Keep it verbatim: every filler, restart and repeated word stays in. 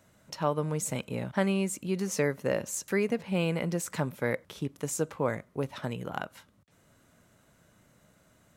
Tell them we sent you. Honeys, you deserve this. Free the pain and discomfort. Keep the support with Honeylove.